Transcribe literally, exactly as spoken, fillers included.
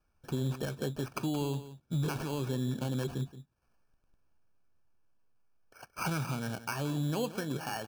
and stuff, like just cool visuals and animations. Hunter x Hunter, I know a friend who has